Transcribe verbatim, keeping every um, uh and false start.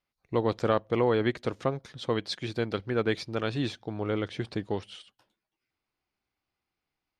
Logoteraapia looja Viktor Frankl soovitas küsida endalt, mida teeksin täna siis, kui mul ei oleks ühtegi kohustust.